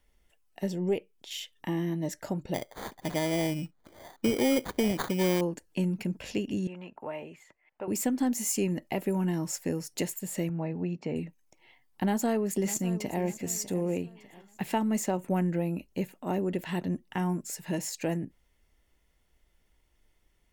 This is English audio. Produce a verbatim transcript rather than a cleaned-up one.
as rich and as complex as our own. We all experience the world in completely unique ways, but we sometimes assume that everyone else feels just the same way we do. And as I was listening to Erica's story, I found myself wondering if I would have had an ounce of her strength